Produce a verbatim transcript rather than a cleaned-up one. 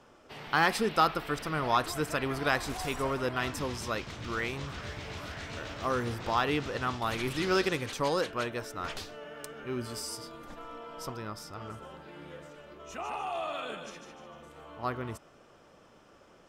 I actually thought the first time I watched this that he was gonna actually take over the Ninetales like brain or his body, and I'm like, is he really gonna control it? But I guess not. It was just something else. I don't know. Charge! I like when he